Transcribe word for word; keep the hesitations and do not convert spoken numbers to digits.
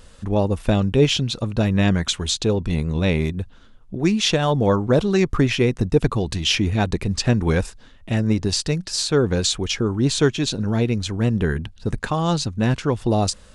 While the foundations of dynamics were still being laid, we shall more readily appreciate the difficulties she had to contend with and the distinct service which her researches and writings rendered to the cause of natural philosophy.